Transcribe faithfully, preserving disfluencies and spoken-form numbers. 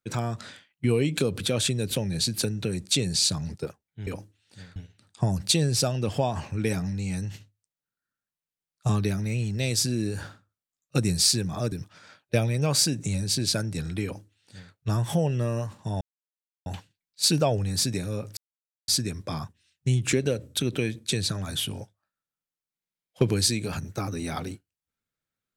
它有一个比较新的重点是针对建商的，有，嗯哦，建商的话两年啊，两年以内是 二点四 嘛，二点两年到四年是 三点六，嗯，然后呢哦四到五年 四点二 四点八， 你觉得这个对建商来说会不会是一个很大的压力？